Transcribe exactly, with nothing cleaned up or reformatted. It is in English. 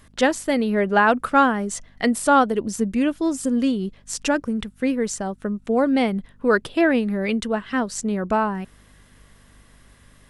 Just then he heard loud cries, and saw that it was the beautiful Zélie struggling to free herself from four men who were carrying her into a house nearby.